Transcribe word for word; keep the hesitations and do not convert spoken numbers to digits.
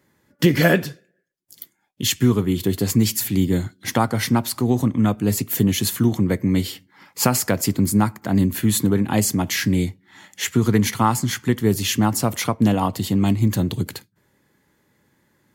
Dickhead! Ich spüre, wie ich durch das Nichts fliege. Starker Schnapsgeruch und unablässig finnisches Fluchen wecken mich. Saskia zieht uns nackt an den Füßen über den Eismatschschnee. Ich spüre den Straßensplit, wie er sich schmerzhaft schrapnellartig in meinen Hintern drückt.